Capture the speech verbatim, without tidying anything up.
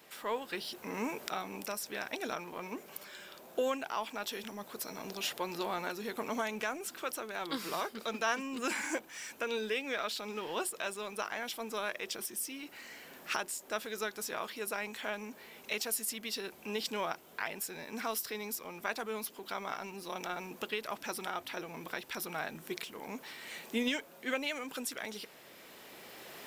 Pro richten, ähm, dass wir eingeladen wurden. Und auch natürlich nochmal kurz an unsere Sponsoren. Also hier kommt nochmal ein ganz kurzer Werbeblock und dann, dann legen wir auch schon los. Also unser einer Sponsor H S C C hat dafür gesorgt, dass wir auch hier sein können. H S C C bietet nicht nur einzelne Inhouse-Trainings und Weiterbildungsprogramme an, sondern berät auch Personalabteilungen im Bereich Personalentwicklung. Die übernehmen im Prinzip eigentlich